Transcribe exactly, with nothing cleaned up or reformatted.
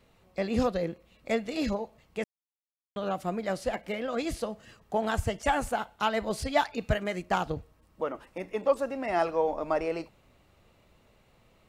el hijo de él. Él dijo que de la familia, o sea que él lo hizo con acechanza, alevosía y premeditado. Bueno, entonces dime algo, Marieli.